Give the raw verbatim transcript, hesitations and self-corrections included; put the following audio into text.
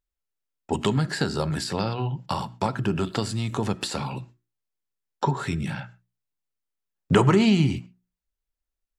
Potomek se zamyslel a pak do dotazníku vepsal: kuchyně. Dobrý!